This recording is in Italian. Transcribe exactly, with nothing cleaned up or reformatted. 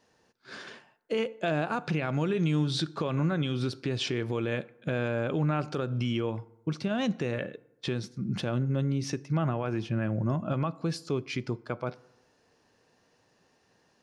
E eh, apriamo le news con una news spiacevole, eh, un altro addio. Ultimamente, c'è, cioè ogni settimana quasi ce n'è uno, eh, ma questo ci tocca particolarmente.